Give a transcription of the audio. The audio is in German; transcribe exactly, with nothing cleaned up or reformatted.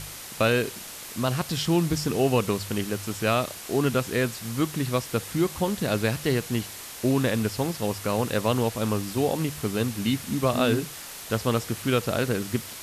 Weil man hatte schon ein bisschen Overdose, finde ich, letztes Jahr, ohne dass er jetzt wirklich was dafür konnte. Also er hat ja jetzt nicht ohne Ende Songs rausgehauen, er war nur auf einmal so omnipräsent, lief überall, mhm. dass man das Gefühl hatte, Alter, es gibt